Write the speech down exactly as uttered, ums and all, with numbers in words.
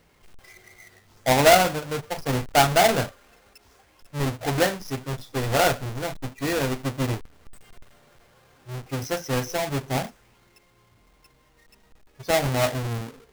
Alors là, notre force, elle est pas mal. Mais le problème, c'est qu'on se fait, voilà, qu'on veut entretuer avec les télés. Donc ça, c'est assez embêtant. Comme ça, on a, on,